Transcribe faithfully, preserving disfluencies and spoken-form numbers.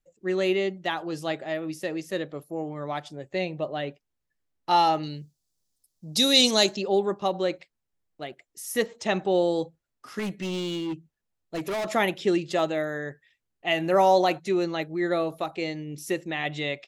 related. That was like, I we said, we said it before when we were watching the thing, but like, um, doing like the Old Republic, like Sith temple, creepy, like they're all trying to kill each other and they're all like doing like weirdo fucking Sith magic.